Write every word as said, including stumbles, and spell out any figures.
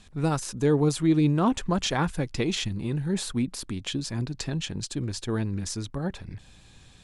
Thus there was really not much affectation in her sweet speeches and attentions to Mister and Missus Barton.